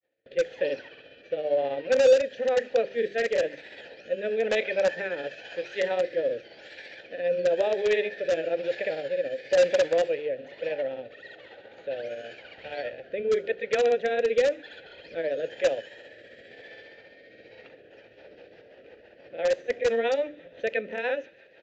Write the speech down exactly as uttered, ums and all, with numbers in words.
kicks in. So uh, I'm going to let it charge for a few seconds, and then I'm going to make another pass to see how it goes. And uh, while we're waiting for that, I'm just going to, you know, send some rubber here and spin it around. So, uh, alright, I think we're good to go and try it again. Alright, let's go. Alright, second round, second pass.